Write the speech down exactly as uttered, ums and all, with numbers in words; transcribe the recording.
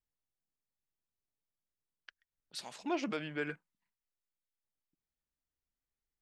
C'est un fromage, le Babybel.